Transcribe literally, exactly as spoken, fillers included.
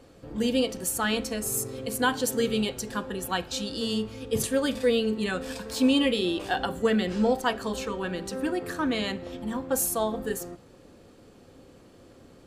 leaving it to the scientists. It's not just leaving it to companies like G E. It's really bringing, you know, a community of women, multicultural women, to really come in and help us solve this